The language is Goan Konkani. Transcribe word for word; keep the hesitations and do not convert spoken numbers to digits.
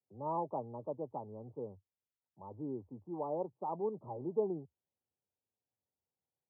नांव काडनाका त्या कानयांचें. म्हाजी एसीची वायर चाबून खायली तेणी.